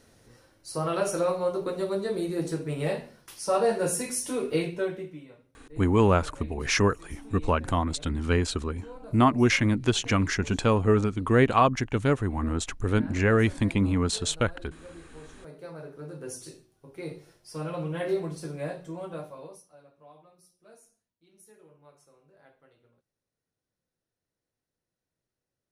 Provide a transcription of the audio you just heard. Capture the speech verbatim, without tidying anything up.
So அதனால சிலவங்க வந்து கொஞ்சம் கொஞ்சம் மீதி வச்சிருப்பீங்க. சோ அத இந்த six to eight thirty p m We will ask the boy shortly, replied Coniston evasively, not wishing at this juncture to tell her that the great object of everyone was to prevent Jerry thinking he was suspected. Okay, so அதனால முன்னாடியே முடிச்சிருங்க. two and a half hours அதுல problems plus inside one marks வந்து add பண்ணிக்கணும்.